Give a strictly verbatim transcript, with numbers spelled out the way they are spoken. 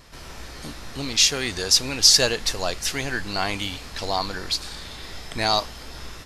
let me show you this. I'm going to set it to like three hundred ninety kilometers. Now